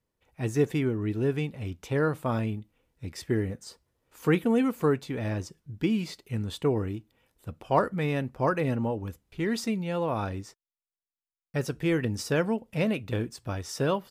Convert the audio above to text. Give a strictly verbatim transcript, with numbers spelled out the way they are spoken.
as if he were reliving a terrifying experience. Frequently referred to as Beast in the story, the part man, part animal with piercing yellow eyes has appeared in several anecdotes by self